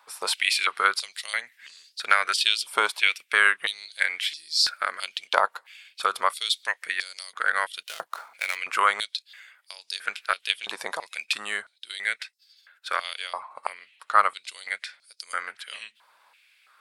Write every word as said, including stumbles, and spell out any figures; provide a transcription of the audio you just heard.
with the species of birds I'm trying. So now this year is the first year of the peregrine, and she's um, hunting duck. So it's my first proper year now going after duck, and I'm enjoying it. I'll definitely, I definitely think I'll continue doing it. So uh, yeah, I'm kind of enjoying it at the moment. Yeah. Mm-hmm.